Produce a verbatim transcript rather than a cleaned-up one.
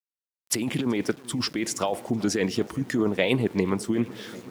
zehn Kilometer zu spät drauf kommt, dass ich eigentlich eine Brücke über den Rhein hätte nehmen sollen.